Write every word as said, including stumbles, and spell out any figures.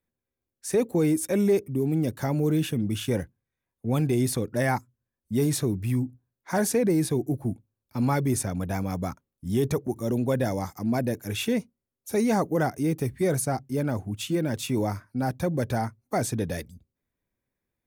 Sai kuwa ya yi tsalle domin ya kamo reshen bishiyar, wanda ya yi sau ɗaya, ya yi sau biyu, har sai da ya yi sau uku, amma bai samu dama ba. Ya yi ta ƙoƙarin gwadawa, amma da ƙarshe sai ya haƙura ya yi tafiyarsa yana huci yana cewa na tabbata ba su da daɗi.